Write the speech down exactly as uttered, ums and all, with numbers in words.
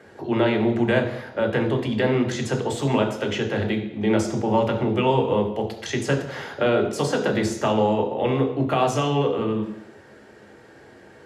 Una jemu bude tento týden třicet osm let, takže tehdy, kdy nastupoval, tak mu bylo pod třicet. Co se tedy stalo? On ukázal